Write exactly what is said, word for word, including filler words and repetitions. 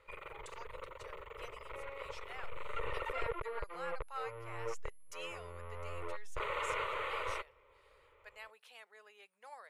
talking to each other, getting information out. In fact, there are a lot of podcasts that deal with the dangers of misinformation. But now we can't really ignore